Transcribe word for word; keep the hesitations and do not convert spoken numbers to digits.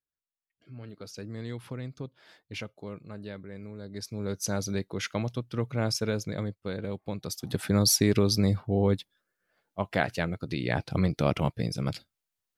mondjuk azt egy millió forintot, és akkor nagyjából én nulla egész nulla öt százalékos kamatot tudok rászerezni, ami például pont azt tudja finanszírozni, hogy a kártyámnak a díját, amint tartom a pénzemet.